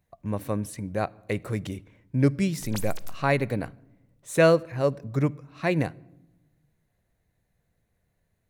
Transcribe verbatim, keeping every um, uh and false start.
ꯃꯐꯝꯁꯤꯡꯗ ꯑꯩꯈꯣꯏꯒꯤ ꯅꯨꯄꯤꯁꯤꯡꯗ ꯍꯥꯏꯔꯒꯅ ꯁꯦꯜꯐ ꯍꯦꯜꯞ ꯒ꯭ꯔꯨꯞ ꯍꯥꯏꯅ